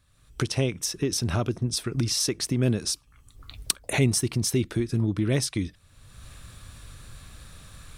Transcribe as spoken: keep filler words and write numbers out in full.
protect its inhabitants for at least sixty minutes. Hence, they can stay put and will be rescued.